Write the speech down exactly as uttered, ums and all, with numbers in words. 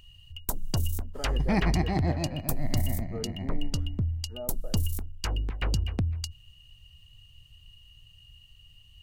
Terakhir kali dua ribu delapan